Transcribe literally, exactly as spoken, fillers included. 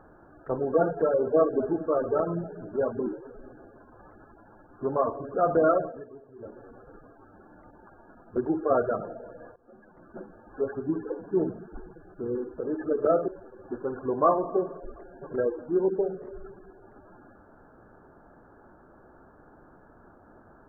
כמובן שהאיבר בגוף האדם זה הבית. כלומר, תשעה באב בגוף האדם. זה חידוש עצום שצריך לדעת, שצריך לומר אותו, צריך להסביר אותו.